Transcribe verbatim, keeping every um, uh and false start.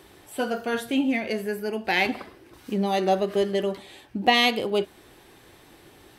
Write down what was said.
So the first thing here is this little bag. You know, I love a good little bag with